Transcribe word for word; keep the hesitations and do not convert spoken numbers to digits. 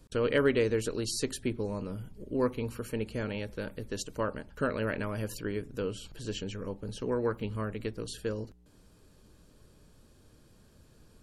So every day there's at least six people on the working for Finney County at the at this department. Currently, right now, I have three of those positions are open, so we're working hard to get those filled.